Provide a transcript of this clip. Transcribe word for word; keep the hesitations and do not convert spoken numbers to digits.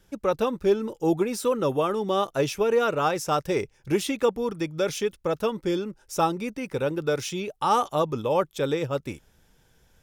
પ્રથમ ફિલ્મ ઓગણીસસો નવ્વાણુંમાં ઐશ્વર્યા રાય સાથે રિષિ કપૂર દિગ્દર્શિત પ્રથમ ફિલ્મ સાંગીતિક રંગદર્શી આ અબ લૌટ ચલે હતી.